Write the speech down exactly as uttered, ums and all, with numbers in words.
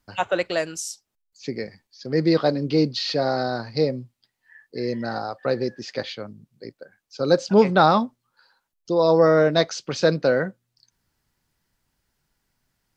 Catholic lens. Sige. So maybe you can engage uh, him in a private discussion later. So let's move okay. now to our next presenter.